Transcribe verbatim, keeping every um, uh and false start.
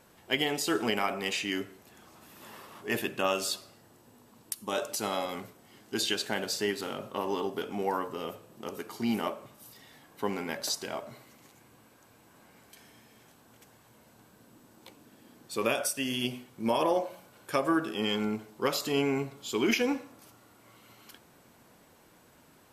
Again, certainly not an issue if it does, but um, this just kind of saves a, a little bit more of the, of the cleanup from the next step. So that's the model covered in rusting solution.